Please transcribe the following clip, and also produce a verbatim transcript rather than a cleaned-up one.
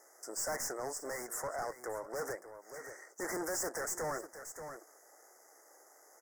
and sectionals made for outdoor living. You can visit their store in